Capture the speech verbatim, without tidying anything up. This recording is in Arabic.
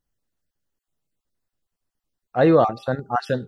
ايوه، عشان عشان